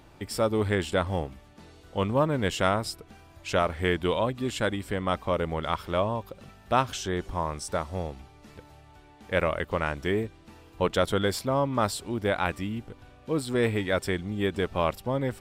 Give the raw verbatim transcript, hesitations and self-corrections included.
صد و هجده. عنوان نشست شرح دعای شریف مکارم الاخلاق بخش پانزدهم. ارائه کننده حجت الاسلام مسعود ادیب، عضو هیئت علمی دپارتمان